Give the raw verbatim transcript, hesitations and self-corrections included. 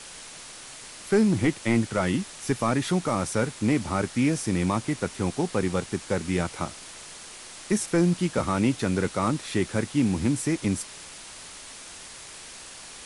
Film hit and try सिफारिशों का असर ने भारतीय सिनेमा के तथ्यों को परिवर्तित कर दिया था। इस फिल्म की कहानी चंद्रकांत शेखर की मुहिम से इंस्पायर